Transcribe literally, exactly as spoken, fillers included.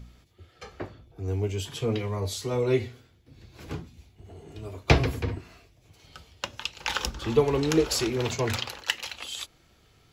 And then we'll just turn it around slowly. Another cuff. So you don't want to mix it, you want to try and